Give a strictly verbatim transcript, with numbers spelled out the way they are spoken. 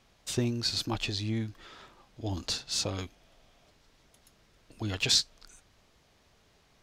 things as much as you want. So we are just